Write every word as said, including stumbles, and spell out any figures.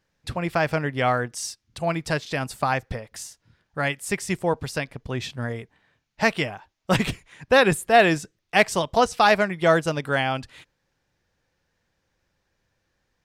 twenty-five hundred yards, twenty touchdowns, five picks, right? sixty-four percent completion rate. Heck yeah. Like that is, that is excellent. Plus five hundred yards on the ground.